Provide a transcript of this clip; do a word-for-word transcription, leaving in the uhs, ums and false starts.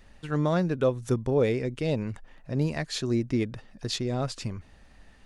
was reminded of the boy again, and he actually did as she asked him.